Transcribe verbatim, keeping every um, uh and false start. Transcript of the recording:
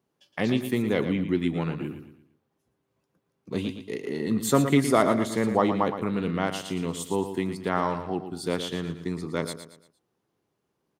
anything that we really want to do. Like he, in some cases, I understand why you might put him in a match to, you know, slow things down, hold possession, and things of that.